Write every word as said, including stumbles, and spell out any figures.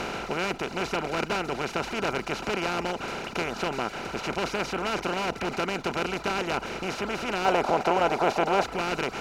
Ovviamente noi stiamo guardando questa sfida perché speriamo che insomma ci possa essere un altro nuovo appuntamento per l'Italia in semifinale contro una di queste due squadre